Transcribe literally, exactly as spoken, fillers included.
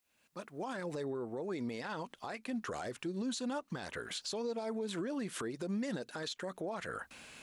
But while they were rowing me out, I contrived to loosen up matters so that I was really free the minute I struck water.